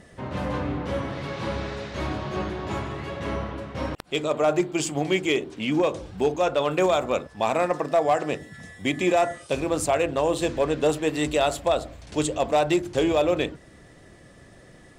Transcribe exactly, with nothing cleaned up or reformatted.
एक आपराधिक पृष्ठभूमि के युवक बोका दवंडेवार पर महाराणा प्रताप वार्ड में बीती रात तकरीबन साढ़े नौ से पौने दस बजे के आसपास कुछ आपराधिक छवि वालों ने